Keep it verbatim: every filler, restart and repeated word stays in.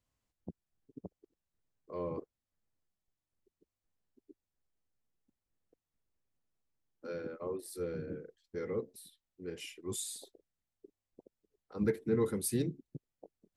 اه. آه، عاوز آه، اختيارات. ماشي، بص. عندك اتنين وخمسين،